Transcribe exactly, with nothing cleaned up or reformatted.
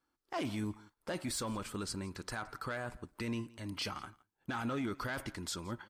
Hey you, thank you so much for listening to Tap the Craft with Denny and John. Now I know you're a crafty consumer,